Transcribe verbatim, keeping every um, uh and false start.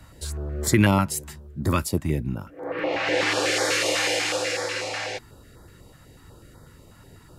třináct dvacet jedna.